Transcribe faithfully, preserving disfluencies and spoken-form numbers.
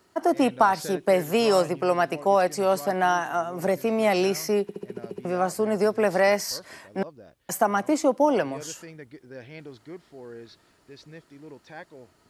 ότι υπάρχει πεδίο διπλωματικό έτσι ώστε να βρεθεί μια λύση, να βιβαστούν οι δύο πλευρές, να σταματήσει ο πόλεμος.